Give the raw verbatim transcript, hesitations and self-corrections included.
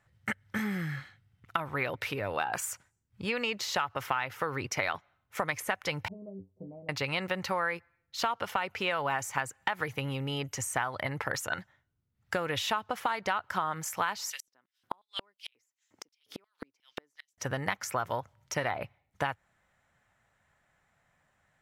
A real P O S. You need Shopify for retail. From accepting payments to managing inventory, Shopify P O S has everything you need to sell in person. Go to shopify.com slash system, all lowercase, to take your retail business to the next level today. That's